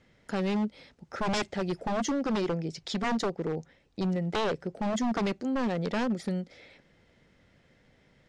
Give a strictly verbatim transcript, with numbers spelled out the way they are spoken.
가면 뭐 금에 타기, 공중금에 이런 게 이제 기본적으로 있는데 그 공중금에뿐만 아니라 무슨